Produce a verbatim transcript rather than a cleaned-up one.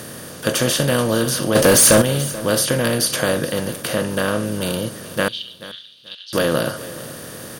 Patricia now lives with a semi-westernized tribe in Canamí, Venezuela.